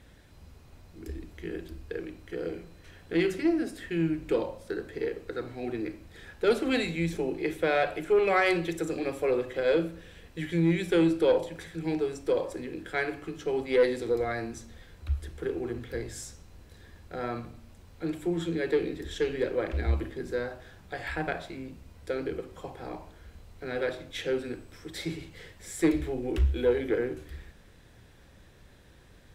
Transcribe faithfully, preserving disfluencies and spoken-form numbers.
Really good. There we go. Now you'll see there's two dots that appear as I'm holding it. Those are really useful if uh, if your line just doesn't want to follow the curve. You can use those dots. You can hold those dots, and you can kind of control the edges of the lines to put it all in place. Um, unfortunately, I don't need to show you that right now because uh, I have actually done a bit of a cop out, and I've actually chosen a pretty simple logo.